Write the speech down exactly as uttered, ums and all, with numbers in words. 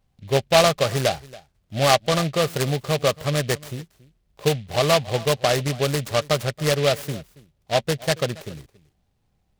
ଗୋପାଳ କହିଲା, ମୁଁ ଆପଣଙ୍କ ଶ୍ରୀମୁଖ ପ୍ରଥମେ ଦେଖି ଖୁବ୍ ଭଲ ଭୋଗ ପାଇବି ବୋଲି ଝଟଝଟିଆରୁ ଆସି ଅପେକ୍ଷା କରିଥିଲି।